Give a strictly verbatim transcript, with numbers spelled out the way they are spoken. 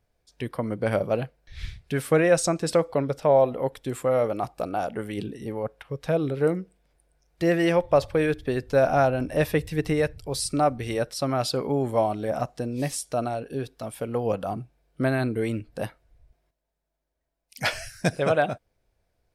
Du kommer behöva det. Du får resan till Stockholm betald och du får övernatta när du vill i vårt hotellrum. Det vi hoppas på i utbyte är en effektivitet och snabbhet som är så ovanlig att den nästan är utanför lådan, men ändå inte. Det var det.